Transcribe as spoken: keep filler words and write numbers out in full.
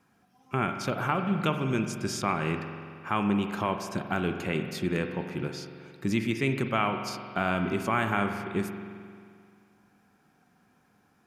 Ah, so how do governments decide how many carbs to allocate to their populace? Because if you think about um, if I have, if